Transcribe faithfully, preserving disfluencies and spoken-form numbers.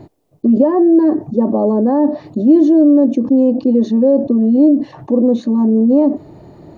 Туяннӑ япалана йышӑ ӑннӑ чухне килӗшӗве туллин пурнӑҫланине